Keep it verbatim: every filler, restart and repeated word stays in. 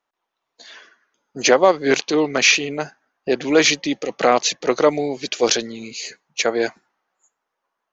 Java Virtual Machine je důležitý pro práci programů vytvořených v Javě.